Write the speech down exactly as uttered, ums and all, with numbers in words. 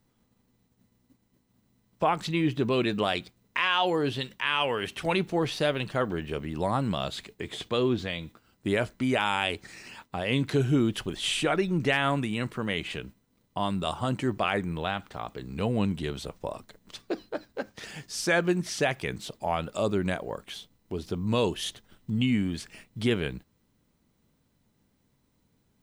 Fox News devoted like hours and hours, twenty-four seven coverage of Elon Musk exposing the F B I uh, in cahoots with shutting down the information on the Hunter Biden laptop, and no one gives a fuck. Seven seconds on other networks was the most news given